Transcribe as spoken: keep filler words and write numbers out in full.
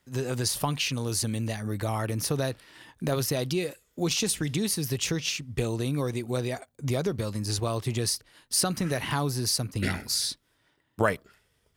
the, of this functionalism in that regard. And so that that was the idea, which just reduces the church building or the well, the, the other buildings as well to just something that houses something else. Right.